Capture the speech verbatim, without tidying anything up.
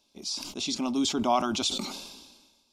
that she's going to lose her daughter just